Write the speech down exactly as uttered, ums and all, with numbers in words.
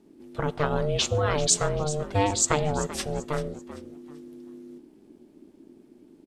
protagonismoa izango dute saio batzuetan.